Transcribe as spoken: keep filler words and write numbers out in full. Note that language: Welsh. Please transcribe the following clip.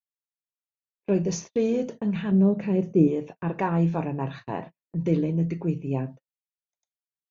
Roedd y stryd yng nghanol Caerdydd ar gau fore Mercher yn dilyn y digwyddiad.